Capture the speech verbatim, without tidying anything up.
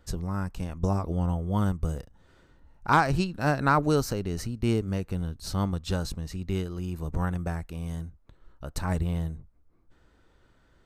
line can't block one on one, but I he and I will say this: he did make an, some adjustments. He did leave a running back in, a tight end.